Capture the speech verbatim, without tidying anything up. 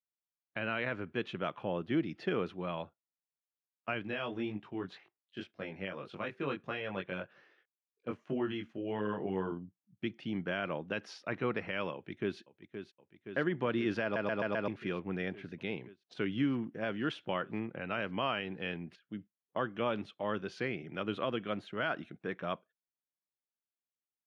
and I have a bitch about Call of Duty too as well. I've now leaned towards just playing Halo. So if I feel like playing like a a four v four or big team battle, that's I go to Halo because because because everybody is at a battlefield field when they enter the game. So you have your Spartan and I have mine, and we our guns are the same. Now there's other guns throughout you can pick up.